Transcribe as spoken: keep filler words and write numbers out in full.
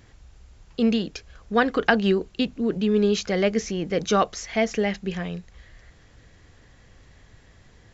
Indeed, one could argue it would diminish the legacy that Jobs has left behind.